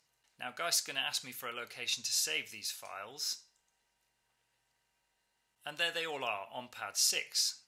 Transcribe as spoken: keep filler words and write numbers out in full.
Now Geist's going to ask me for a location to save these files. And there they all are on pad six.